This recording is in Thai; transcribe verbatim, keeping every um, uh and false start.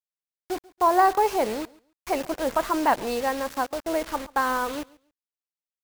ตอนแรกก็เห็นเห็นคนอื่นเขาทำแบบนี้กันนะคะก็เลยทำตาม